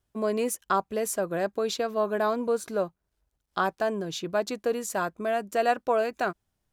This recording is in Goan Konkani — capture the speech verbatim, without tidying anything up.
मनीस आपले सगळे पयशे वगडावन बसलो. आतां नशिबाची तरी साथ मेळत जाल्यार पळयतां.